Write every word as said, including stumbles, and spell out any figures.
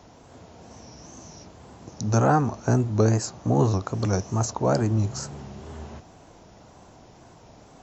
драм энд бэйс музыка блядь москва ремикс